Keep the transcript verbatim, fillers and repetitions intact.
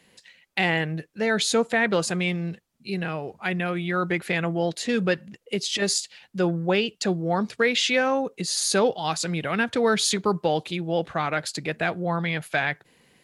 and they are so fabulous. I mean, you know, I know you're a big fan of wool too, but it's just the weight to warmth ratio is so awesome. You don't have to wear super bulky wool products to get that warming effect.